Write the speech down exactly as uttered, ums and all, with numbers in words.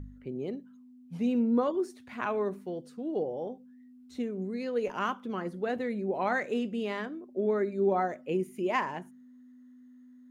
opinion, the most powerful tool to really optimize whether you are A B M or you are A C S